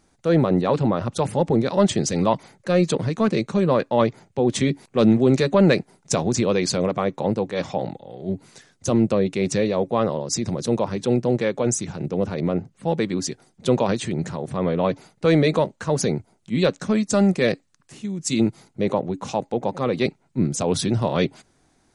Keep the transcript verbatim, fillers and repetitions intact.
對盟友同埋合作夥伴嘅安全承諾，繼續喺該地區內外部署輪換嘅軍力，就好似我哋上個禮拜講到嘅航母。針對記者有關俄羅斯同埋中國喺中東嘅軍事行動嘅提問，科比表示，中國喺全球範圍內對美國構成與日俱增嘅挑戰，美國會確保國家利益唔受損害。